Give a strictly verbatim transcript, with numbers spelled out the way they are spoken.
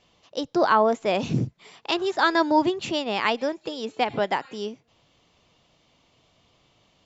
eh two hours eh and he's on a moving train eh I don't think it's that productive